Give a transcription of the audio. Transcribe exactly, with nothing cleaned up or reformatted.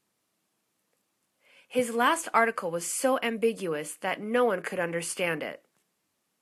His last article was so ambiguous that no one could understand it.